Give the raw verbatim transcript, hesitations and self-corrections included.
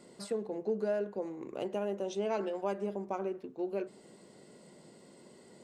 comme Google, comme Internet en général, mais on va dire, on parlait de Google